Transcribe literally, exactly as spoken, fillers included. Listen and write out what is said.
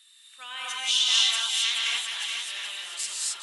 Pride and shouts.